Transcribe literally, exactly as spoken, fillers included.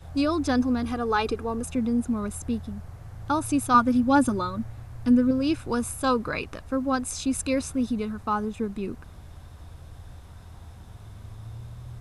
The old gentleman had alighted while Mister Dinsmore was speaking. Elsie saw that he was alone, and the relief was so great that for once she scarcely heeded her father's rebuke.